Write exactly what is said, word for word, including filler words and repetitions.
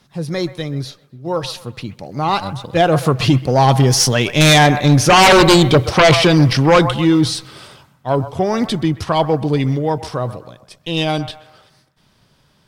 has made things worse for people, not Absolutely. better for people, obviously. And anxiety, depression, drug use are going to be probably more prevalent. And